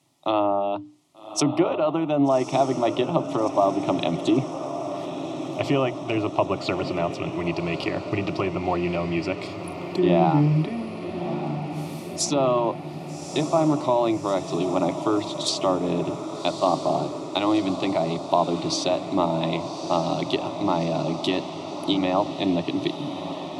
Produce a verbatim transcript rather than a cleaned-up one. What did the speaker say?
Uh, so good, other than like having my GitHub profile become empty. I feel like there's a public service announcement we need to make here. We need to play the More You Know music. Yeah. So, if I'm recalling correctly, when I first started at Thoughtbot, I don't even think I bothered to set my uh, Git, my uh, Git email in the conf-